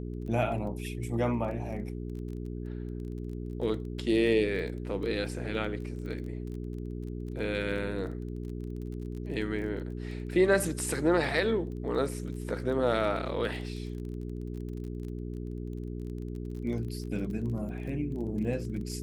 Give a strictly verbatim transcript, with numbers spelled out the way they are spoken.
لا انا مش مش مجمع اي حاجه. اوكي طب ايه اسهل عليك ازاي دي؟ آه... إيه إيه- في ناس بتستخدمها حلو وناس بتستخدمها وحش. ناس بتستخدمها حلو وناس